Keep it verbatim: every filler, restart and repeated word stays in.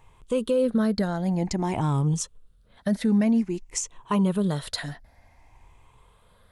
They gave my darling into my arms, and through many weeks I never left her.